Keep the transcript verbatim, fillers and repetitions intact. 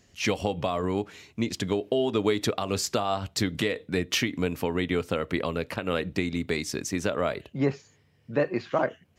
Johor Bahru needs to go all the way to Alor to get the treatment for radiotherapy on a kind of like daily basis. Is that right? Yes, that is right.